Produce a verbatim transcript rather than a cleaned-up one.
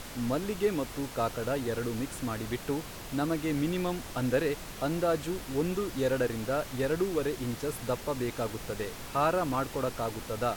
ಮಲ್ಲಿಗೆ ಮತ್ತು ಕಾಕಡ ಎರಡು ಮಿಕ್ಸ್ ಮಾಡಿಬಿಟ್ಟು ನಮಗೆ ಮಿನಿಮಮ್ ಅಂದರೆ ಅಂದಾಜು ಒಂದು ಎರಡರಿಂದ ಎರಡೂವರೆ ಇಂಚಸ್ ದಪ್ಪ ಬೇಕಾಗುತ್ತದೆ ಹಾರ ಮಾಡ್ಕೊಡಕ್ಕಾಗುತ್ತದಾ